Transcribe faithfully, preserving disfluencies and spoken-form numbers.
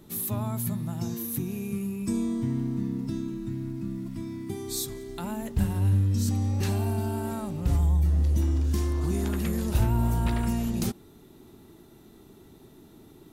far from my feet. So I ask, how long will you hide?